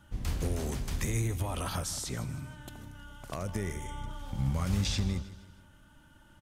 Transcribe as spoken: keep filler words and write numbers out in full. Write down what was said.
ఓ దేవ రహస్యం, అదే మనిషిని